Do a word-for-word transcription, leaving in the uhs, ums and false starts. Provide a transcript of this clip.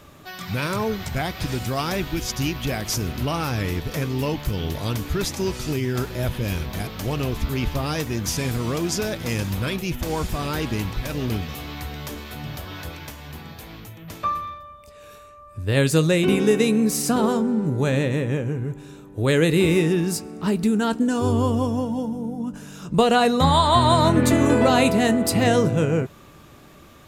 Now, back to The Drive with Steve Jackson, live and local on Crystal Clear F M at one oh three point five in Santa Rosa and ninety-four point five in Petaluma. There's a lady living somewhere, where it is I do not know, but I long to write and tell her.